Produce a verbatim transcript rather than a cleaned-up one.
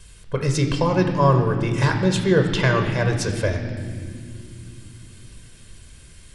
But as he plodded onward, the atmosphere of town had its effect.